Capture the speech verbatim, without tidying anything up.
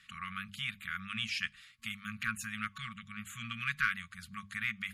Roman Kirk ammonisce che in mancanza di un accordo con il Fondo monetario che sbloccherebbe